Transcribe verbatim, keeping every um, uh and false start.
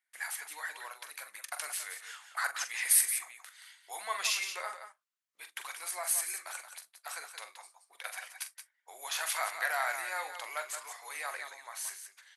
الحفلة دي واحد ورا التاني كان بيتقتل في ومحدش بيحس بيهم، وهما ماشيين بقى بنته كانت نازلة على السلم أخدت أخدت طلقة واتقتلت، هو شافها قام جرى عليها وطلعت في الروح وهي على إيده على السلم.